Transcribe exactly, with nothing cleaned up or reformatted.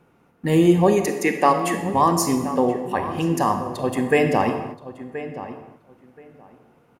你可以直接搭荃灣綫到葵興站，再轉 van 仔。